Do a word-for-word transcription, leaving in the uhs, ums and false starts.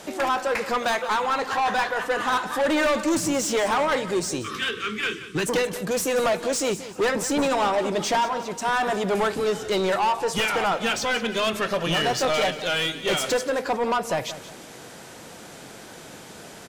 For Hot Dog to come back, I want to call back our friend forty-year-old Goosey is here. How are you, Goosey? I'm good, I'm good. Let's get Goosey the mic. Goosey, we haven't seen you in a while. Have you been traveling through time? Have you been working in your office? What's yeah, been up? Yeah, sorry I've been gone for a couple years. No, that's okay. Uh, I, yeah. It's just been a couple months, actually.